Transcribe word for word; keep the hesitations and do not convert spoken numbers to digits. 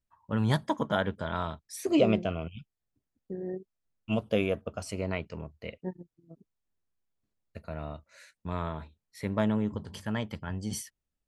俺もやったことあるから、すぐうん、辞めたのね。うん、もっとやっぱ稼げないと思って。うん。だから、まあ、先輩の言うこと聞かないって感じです。